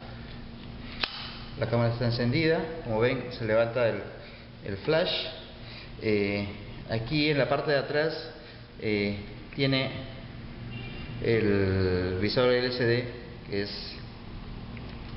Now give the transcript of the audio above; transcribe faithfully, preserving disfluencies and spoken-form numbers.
La cámara está encendida, como ven se levanta el, el flash. Eh, aquí en la parte de atrás eh, tiene el visor L C D, que es